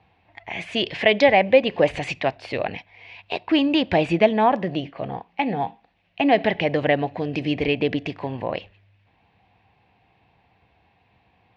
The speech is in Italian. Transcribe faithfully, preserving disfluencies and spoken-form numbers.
eh, si freggerebbe di questa situazione. E quindi i paesi del nord dicono: eh no, e noi perché dovremmo condividere i debiti con voi?